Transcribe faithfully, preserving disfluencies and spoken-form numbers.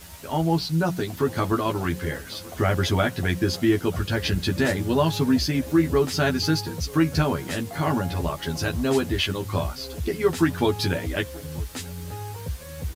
Almost nothing for covered auto repairs. Drivers who activate this vehicle protection today will also receive free roadside assistance, free towing, and car rental options at no additional cost. Get your free quote today at